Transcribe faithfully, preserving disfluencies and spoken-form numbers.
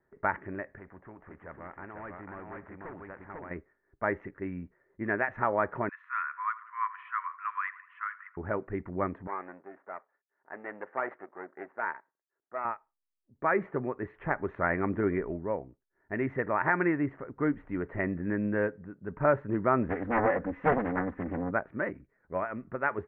back and let people talk to each other, and I do my weekly calls. That's how I basically, you know, that's how I kind of serve. I would rather show up live and show people, help people one to one and do stuff. And then the Facebook group is that. But based on what this chap was saying, I'm doing it all wrong. And he said, like, how many of these groups do you attend? And then the, the, the person who runs it is nowhere to be seen. And I was thinking, well, that's me, right? Um, but that was